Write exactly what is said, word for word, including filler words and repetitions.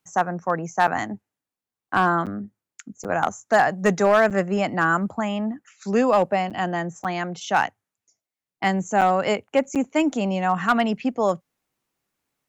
seven forty-seven. Um, let's see what else. The, the door of a Vietnam plane flew open and then slammed shut. And so it gets you thinking, you know, how many people have